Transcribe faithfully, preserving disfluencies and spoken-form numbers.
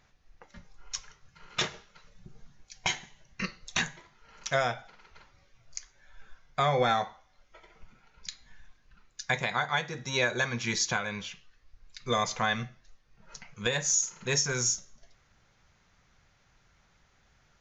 Uh, oh wow. Okay, I, I did the uh, lemon juice challenge last time. This, this is